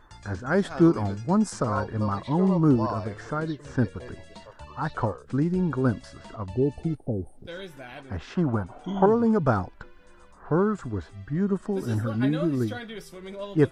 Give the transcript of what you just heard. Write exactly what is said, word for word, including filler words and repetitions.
As I stood on one side in my own mood of excited sympathy, I caught fleeting glimpses of their two faces as she went whirling about. Hers was beautiful in her new relief, if